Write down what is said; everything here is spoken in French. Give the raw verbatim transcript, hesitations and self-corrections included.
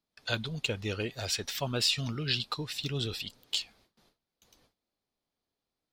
A donc adhéré à cette formation logico-philosophique.